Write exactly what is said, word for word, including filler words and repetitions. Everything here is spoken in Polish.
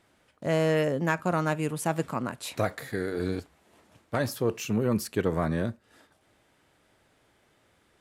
na koronawirusa wykonać. Tak. Państwo otrzymując skierowanie